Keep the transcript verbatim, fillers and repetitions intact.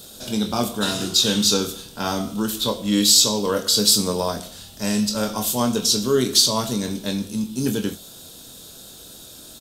happening above ground in terms of um, rooftop use, solar access and the like. And uh, I find that it's a very exciting and, and innovative